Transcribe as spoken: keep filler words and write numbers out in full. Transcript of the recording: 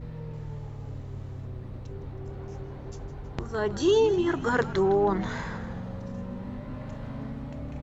Владимир Гордон.